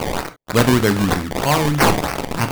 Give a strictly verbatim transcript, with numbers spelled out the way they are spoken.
whether they're using Polly,